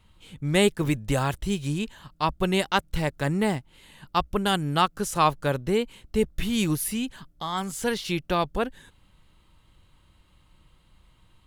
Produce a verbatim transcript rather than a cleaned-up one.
में इक विद्यार्थी गी अपने हत्थै कन्नै अपना नक्क साफ करदे ते फ्ही उस्सी आनसर शीटा उप्पर